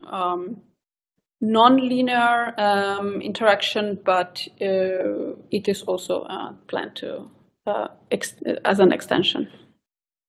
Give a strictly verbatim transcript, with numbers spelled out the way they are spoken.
um, non-linear um, interaction, but uh, it is also uh, planned to uh, ex as an extension.